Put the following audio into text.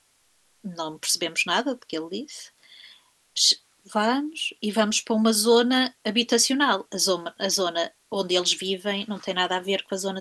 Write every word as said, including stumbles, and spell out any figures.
não percebemos nada do que ele disse. Vamos e vamos para uma zona habitacional. A zona, a zona onde eles vivem não tem nada a ver com a zona